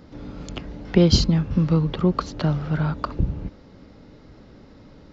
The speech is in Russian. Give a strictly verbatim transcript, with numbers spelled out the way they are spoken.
песня был друг стал враг